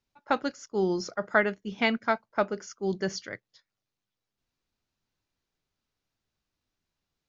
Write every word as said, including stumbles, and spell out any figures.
Public Schools are part of the Hancock Public School District.